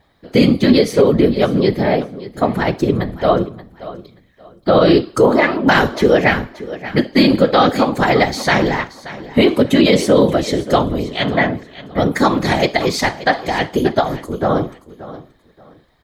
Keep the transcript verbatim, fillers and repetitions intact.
Tin Chúa Giêsu đều giống như thế, không phải chỉ mình tôi. Tôi cố gắng bào chữa rằng đức tin của tôi không phải là sai lạc. Huyết của Chúa Giêsu và sự cầu nguyện ăn năn vẫn không thể tẩy sạch tất cả kỹ tội của tôi.